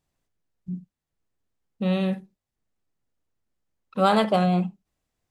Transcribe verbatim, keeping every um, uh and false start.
امم. وانا كمان.